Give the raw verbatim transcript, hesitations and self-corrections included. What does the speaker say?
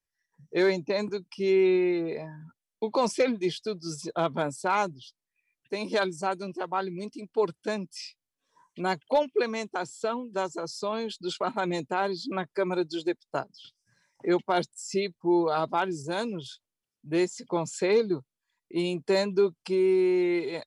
Eu entendo que o Conselho de Estudos Avançados tem realizado um trabalho muito importante na complementação das ações dos parlamentares na Câmara dos Deputados. Eu participo há vários anos desse conselho e entendo que